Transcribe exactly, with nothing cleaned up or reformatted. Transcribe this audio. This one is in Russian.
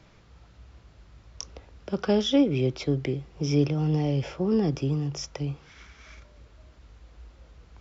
покажи в ютубе зеленый айфон одиннадцатый